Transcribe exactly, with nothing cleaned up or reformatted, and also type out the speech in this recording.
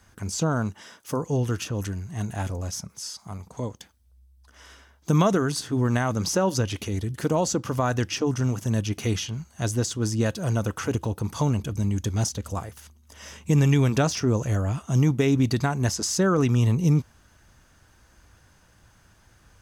concern for older children and adolescents," unquote. The mothers, who were now themselves educated, could also provide their children with an education, as this was yet another critical component of the new domestic life. In the new industrial era, a new baby did not necessarily mean an income